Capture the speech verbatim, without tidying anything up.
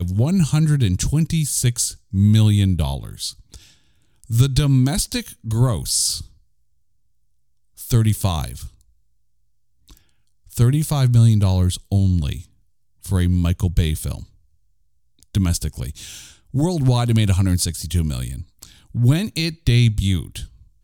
of one hundred twenty-six million dollars. The domestic gross, thirty-five. thirty-five million dollars only for a Michael Bay film, domestically. Worldwide, it made one hundred sixty-two million dollars. When it debuted,